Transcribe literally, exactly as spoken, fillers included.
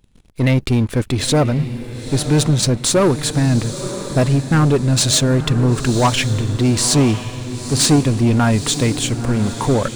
In eighteen fifty-seven, his business had so expanded that he found it necessary to move to Washington, D C, the seat of the United States Supreme Court.